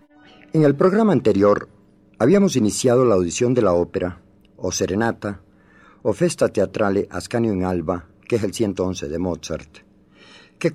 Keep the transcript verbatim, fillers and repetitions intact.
En el programa anterior habíamos iniciado la audición de la ópera, o serenata, o festa teatrale Ascanio in Alba, que es el ciento once de Mozart,